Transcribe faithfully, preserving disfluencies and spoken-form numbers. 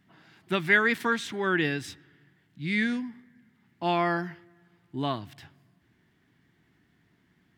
The very first word is, you are loved.